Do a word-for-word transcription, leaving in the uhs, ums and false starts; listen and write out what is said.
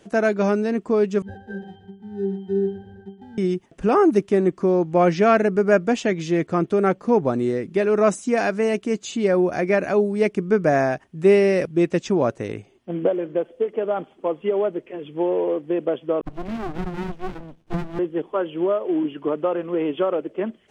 ترگهاندن کو جو پلان دکن کو باجار ببه بشک جه کانتونا کوبانیه گلو راستیه اوه یکی چیه و اگر او یک ببه ده بیت چواته؟ بله دست بکردم سپاسیه و دکنش با ده بشدار بیزی خواه جوا و جگهدار نوی هجاره دکن